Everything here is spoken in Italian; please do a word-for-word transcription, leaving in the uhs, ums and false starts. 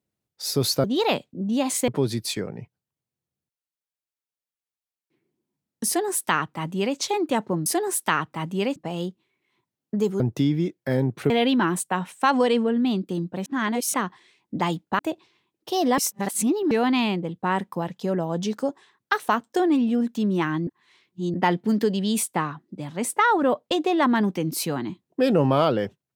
Sosta Dire di esse posizioni. Sono stata di recente a Pom sono stata di repei. Devo Antivi and pre- essere rimasta favorevolmente impressionata dai parte che la stazione del parco archeologico ha fatto negli ultimi anni, in- dal punto di vista del restauro e della manutenzione. Meno male.